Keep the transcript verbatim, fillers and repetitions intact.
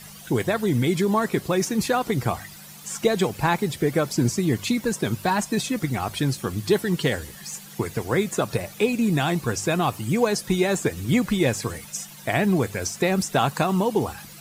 with every major marketplace and shopping cart. Schedule package pickups and see your cheapest and fastest shipping options from different carriers, with the rates up to eighty-nine percent off U S P S and U P S rates. And with the Stamps dot com mobile app,